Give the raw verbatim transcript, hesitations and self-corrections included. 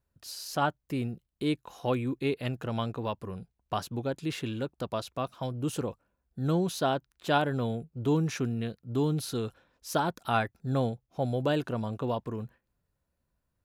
सात तीन एक हो यू.ए.एन. क्रमांक वापरून पासबुकांतली शिल्लक तपासपाक हांव दुसरो णव सात चार णव दोन शुन्य दोन स सात आठ णव हो मोबायल क्रमांक वापरून